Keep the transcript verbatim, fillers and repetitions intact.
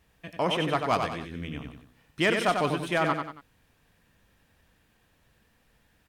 Osiem zakładek jest wymienionych. Pierwsza pozycja...